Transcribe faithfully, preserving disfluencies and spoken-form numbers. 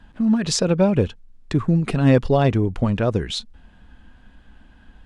How am I to set about it? To whom can I apply to appoint others?